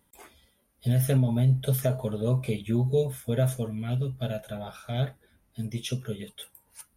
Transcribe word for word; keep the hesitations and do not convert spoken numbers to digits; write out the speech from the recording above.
En ese momento se acordó que Yugo fuera formado para trabajar en dicho proyecto.